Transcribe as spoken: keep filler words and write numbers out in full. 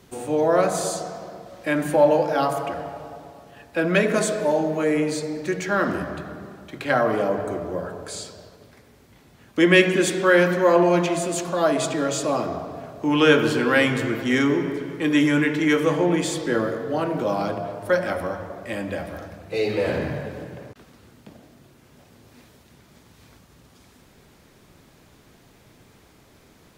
for us and follow after, and make us always determined to carry out good works. We make this prayer through our Lord Jesus Christ, your Son, who lives and reigns with you in the unity of the Holy Spirit, one God, forever and ever. Amen.